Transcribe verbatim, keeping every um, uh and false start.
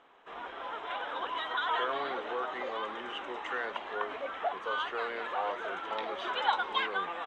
Carolyn is working on a musical transport with Australian author Thomas Leone.